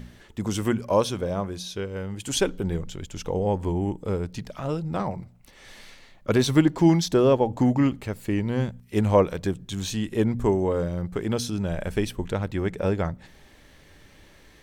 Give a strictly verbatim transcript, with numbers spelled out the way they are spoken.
Det kunne selvfølgelig også være, hvis, øh, hvis du selv bliver nævnt, så hvis du skal overvåge øh, dit eget navn. Og det er selvfølgelig kun steder, hvor Google kan finde indhold, at det, det vil sige inde på, øh, på indersiden af, af Facebook, der har de jo ikke adgang.